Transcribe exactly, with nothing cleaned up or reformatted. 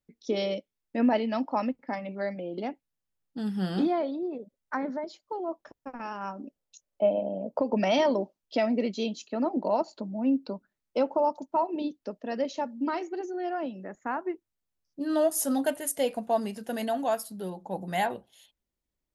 porque meu marido não come carne vermelha. Uhum. E aí, ao invés de colocar é, cogumelo, que é um ingrediente que eu não gosto muito, eu coloco palmito pra deixar mais brasileiro ainda, sabe? Nossa, nunca testei com palmito, também não gosto do cogumelo.